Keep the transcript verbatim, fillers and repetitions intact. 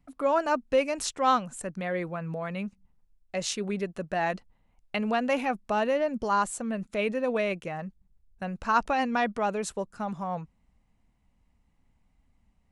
"I've grown up big and strong," said Mary one morning, as she weeded the bed, "and when they have budded and blossomed and faded away again, then Papa and my brothers will come home."